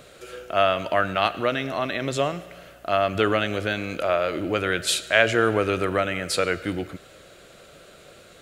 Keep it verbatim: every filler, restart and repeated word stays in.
um, are not running on Amazon. Um, they're running within, uh, whether it's Azure, whether they're running inside of Google.